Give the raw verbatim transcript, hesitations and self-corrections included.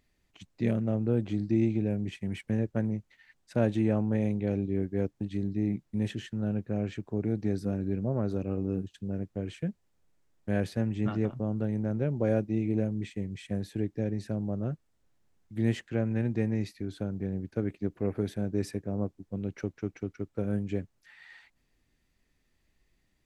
ciddi anlamda cilde iyi gelen bir şeymiş. Ben hep hani sadece yanmayı engelliyor veyahut da cildi güneş ışınlarına karşı koruyor diye zannediyorum ama zararlı ışınlara karşı. Meğersem cildi Aha. yapılandan yeniden bayağı da iyi gelen bir şeymiş. Yani sürekli her insan bana güneş kremlerini dene istiyorsan diyor. Bir tabii ki de profesyonel destek almak bu konuda çok çok çok çok daha önce.